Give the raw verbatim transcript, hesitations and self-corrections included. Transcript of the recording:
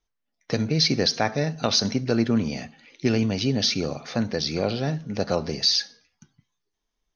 També s'hi destaca el sentit de la ironia i la imaginació fantasiosa de Calders.